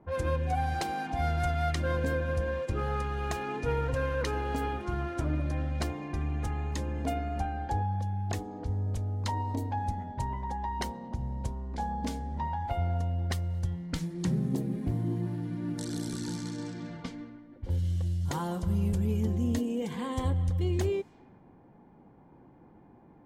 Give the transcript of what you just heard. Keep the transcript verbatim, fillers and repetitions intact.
Are we really happy?